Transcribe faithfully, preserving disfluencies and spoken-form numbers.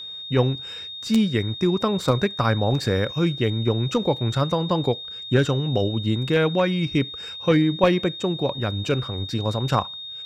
用枝形吊燈上的大蟒蛇去形容中國共產黨當局以一種無言嘅威脅去威逼中國人進行自我審查。